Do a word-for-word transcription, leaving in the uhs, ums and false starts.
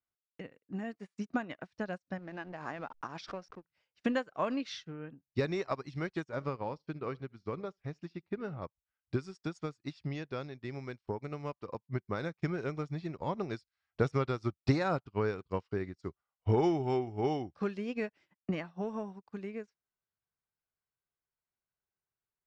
Äh, ne, das sieht man ja öfter, dass bei Männern der halbe Arsch rausguckt. Ich finde das auch nicht schön. Ja, nee, aber ich möchte jetzt einfach rausfinden, ob ich eine besonders hässliche Kimme habe. Das ist das, was ich mir dann in dem Moment vorgenommen habe, ob mit meiner Kimme irgendwas nicht in Ordnung ist. Dass man da so der drauf reagiert, so ho, ho, ho. Kollege, ne, ho, ho, ho, Kollege ist